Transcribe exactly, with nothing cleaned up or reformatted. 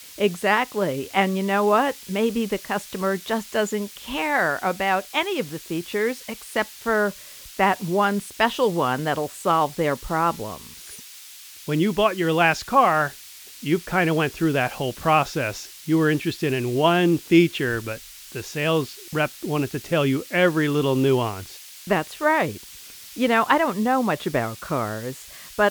Exactly. And you know what? Maybe the customer just doesn't care about any of the features except for that one special one that'll solve their problems. When you bought your last car, you kind of went through that whole process. You were interested in one feature, but the sales rep wanted to tell you every little nuance. That's right. You know, I don't know much about cars, but